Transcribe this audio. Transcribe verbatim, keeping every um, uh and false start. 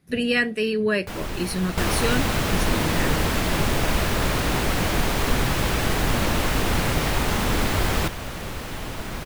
brillante y hueco, y su notación es general.